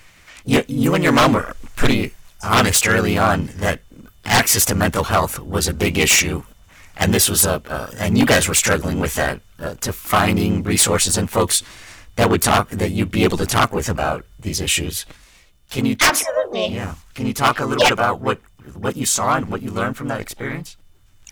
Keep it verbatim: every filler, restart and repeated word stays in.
You, you and your mom were pretty honest early on that access to mental health was a big issue, and this was a, uh, and you guys were struggling with that, uh, to finding resources and folks that would talk, that you'd be able to talk with about these issues. Can you? T- Absolutely. Yeah. Can you talk a little yeah. bit about what what you saw and what you learned from that experience?